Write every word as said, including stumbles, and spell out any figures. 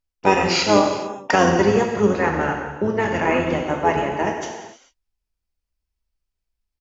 Per això, caldria programar una graella de varietats